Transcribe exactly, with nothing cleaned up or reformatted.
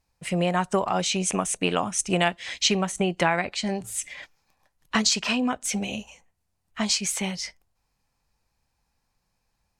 for me, and I thought, oh, she must be lost, you know, she must need directions. And she came up to me and she said,